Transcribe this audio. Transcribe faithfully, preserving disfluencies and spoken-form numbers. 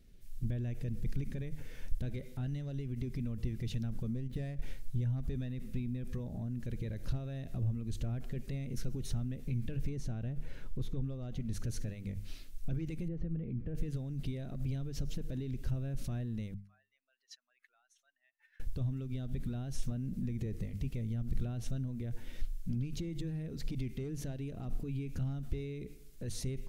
Bell icon पे click करें ताकि आने वाली वीडियो की नोटिफिकेशन आपको मिल जाए। यहाँ पे मैंने प्रीमियर प्रो ऑन करके रखा हुआ है। अब हम लोग स्टार्ट करते हैं। इसका कुछ सामने इंटरफेस आ रहा है, उसको हम लोग आज डिस्कस करेंगे। अभी देखें, जैसे मैंने इंटरफेस ऑन किया, अब यहाँ पे सबसे पहले लिखा हुआ है फाइल नेम। फाइल नेम जैसे हमारी क्लास वन है तो हम लोग यहाँ पे क्लास वन लिख देते हैं, ठीक है। यहाँ पे क्लास वन हो गया। नीचे जो है उसकी डिटेल्स आ रही है, आपको ये कहाँ पे सेव